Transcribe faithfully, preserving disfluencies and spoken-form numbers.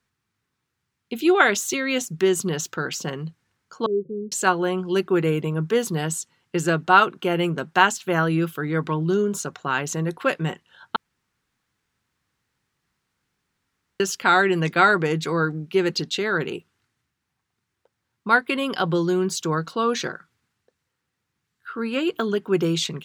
If you are a serious business person, closing, selling, liquidating a business is about getting the best value for your balloon supplies and equipment. Discard in the garbage or give it to charity. Marketing a balloon store closure. Create a liquidation